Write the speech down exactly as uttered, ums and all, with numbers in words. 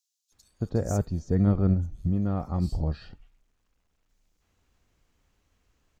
Tritt er die Sängerin Nina Ambrosch.